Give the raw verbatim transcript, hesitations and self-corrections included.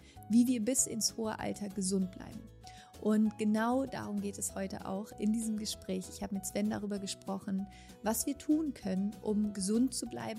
wie wir bis ins hohe Alter gesund bleiben. Und genau darum geht es heute auch in diesem Gespräch. Ich habe mit Sven darüber gesprochen, was wir tun können, um gesund zu bleiben